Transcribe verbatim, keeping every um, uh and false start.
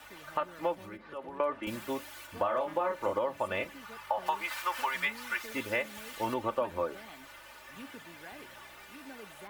সাত্মক দৃশ্যবোৰৰ দিনটোত বাৰম্বাৰ প্ৰদৰ্শনে অসহিষ্ণু পৰিৱেশ সৃষ্টিতহে অনুঘটক হয়।